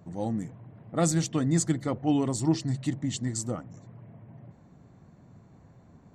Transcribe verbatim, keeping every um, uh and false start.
волны. Разве что несколько полуразрушенных кирпичных зданий.